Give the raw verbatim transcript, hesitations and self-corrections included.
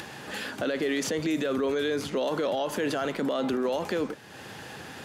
हालांकि रिसेंटली जब Roman Reigns raw के ऑफ एयर जाने के बाद रॉ के